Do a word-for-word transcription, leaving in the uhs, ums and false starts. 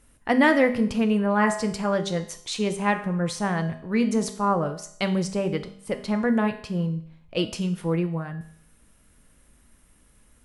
Another, containing the last intelligence she has had from her son, reads as follows and was dated September nineteenth, eighteen forty-one.